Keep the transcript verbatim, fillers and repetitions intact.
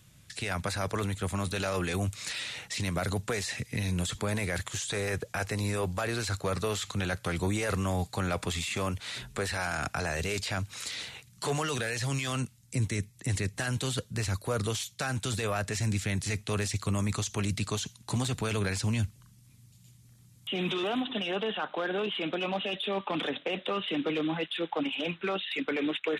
que han pasado por los micrófonos de la W. Sin embargo, pues eh, no se puede negar que usted ha tenido varios desacuerdos con el actual gobierno, con la oposición, pues a, a la derecha. ¿Cómo lograr esa unión entre, entre tantos desacuerdos, tantos debates en diferentes sectores económicos, políticos? ¿Cómo se puede lograr esa unión? Sin duda hemos tenido desacuerdo y siempre lo hemos hecho con respeto, siempre lo hemos hecho con ejemplos, siempre lo hemos puesto